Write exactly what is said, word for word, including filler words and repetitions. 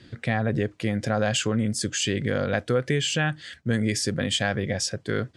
kell egyébként, ráadásul nincs szükség letöltésre, böngészőben is elvégezhető